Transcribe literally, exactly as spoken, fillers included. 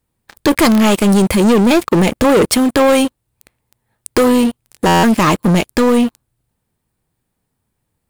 Tôi càng ngày càng nhìn thấy nhiều nét của mẹ tôi ở trong tôi. Tôi là con gái của mẹ tôi.